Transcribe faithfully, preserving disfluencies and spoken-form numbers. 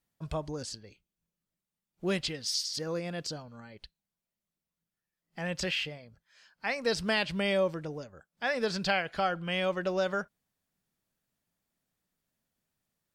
publicity, which is silly in its own right. And it's a shame. I think this match may over-deliver. I think this entire card may over-deliver.